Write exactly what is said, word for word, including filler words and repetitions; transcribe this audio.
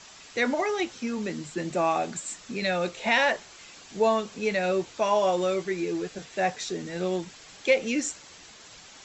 They're more like humans than dogs. You know, a cat won't, you know, fall all over you with affection. It'll get used